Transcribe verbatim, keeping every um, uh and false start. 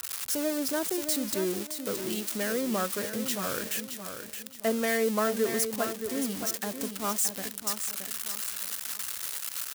So there was nothing to do but leave Mary Margaret in charge, and Mary Margaret was quite pleased at the prospect.